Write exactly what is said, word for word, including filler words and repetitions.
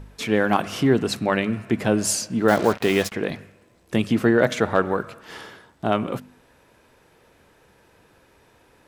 yesterday are not here this morning because you were at work day yesterday. Thank you for your extra hard work. Um,